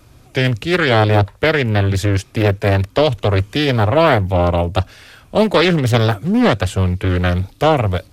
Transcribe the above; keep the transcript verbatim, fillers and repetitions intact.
Tein kirjailijat perinnöllisyystieteen tohtori Tiina Raevaaralta. Onko ihmisellä myötäsyntyinen tarve